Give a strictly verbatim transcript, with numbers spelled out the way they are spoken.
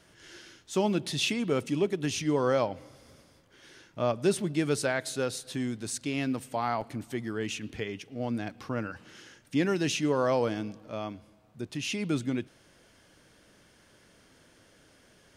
So on the Toshiba, if you look at this U R L, uh, this would give us access to the scan the file configuration page on that printer. If you enter this U R L in, um, the Toshiba is going to